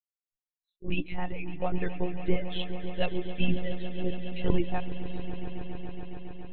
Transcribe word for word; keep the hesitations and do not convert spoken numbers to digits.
We had a wonderful dish that was seasoned with chili peppers.